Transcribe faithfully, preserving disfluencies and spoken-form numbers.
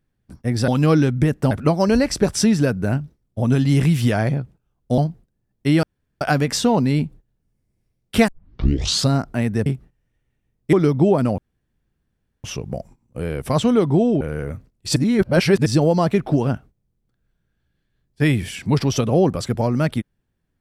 Exact. On a le béton. Donc, on a l'expertise là-dedans. On a les rivières. On, et on, avec ça, on est quatre pour cent indépendant. Et Legault annonce ça. Bon, euh, François Legault, euh, il s'est dit, ben, je dit, on va manquer de courant. Tu sais, moi, je trouve ça drôle parce que probablement qu'il